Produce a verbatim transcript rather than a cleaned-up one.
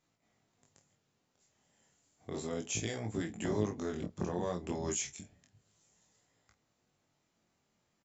зачем вы дергали проводочки